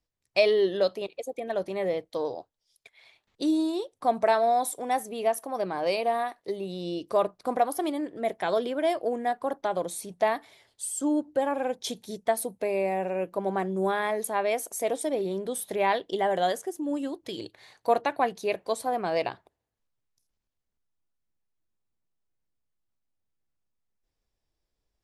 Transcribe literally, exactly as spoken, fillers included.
Él lo tiene, esa tienda lo tiene de todo. Y compramos unas vigas como de madera, y cor- compramos también en Mercado Libre una cortadorcita súper chiquita, súper como manual, ¿sabes? Cero se veía industrial y la verdad es que es muy útil. Corta cualquier cosa de madera.